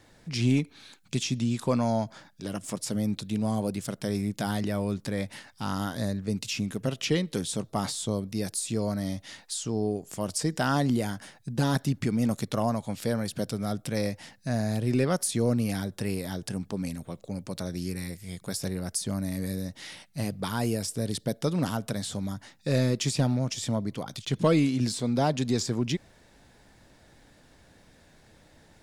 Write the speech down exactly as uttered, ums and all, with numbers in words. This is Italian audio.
G che ci dicono il rafforzamento di nuovo di Fratelli d'Italia oltre al eh, venticinque per cento, il sorpasso di Azione su Forza Italia, dati più o meno che trovano conferma rispetto ad altre eh, rilevazioni, altri, altri un po' meno. Qualcuno potrà dire che questa rilevazione è, è biased rispetto ad un'altra, insomma eh, ci siamo, ci siamo abituati. C'è poi il sondaggio di S V G